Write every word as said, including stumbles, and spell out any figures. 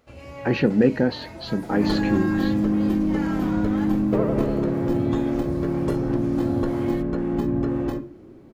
I shall make us some ice cubes.